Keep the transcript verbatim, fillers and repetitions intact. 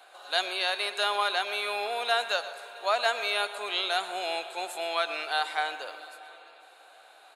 لم يلد ولم يولد ولم يكن له كفوا أحد.